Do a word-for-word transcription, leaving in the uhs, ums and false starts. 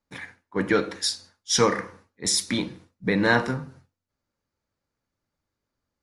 Coyotes, zorro, espín, venado...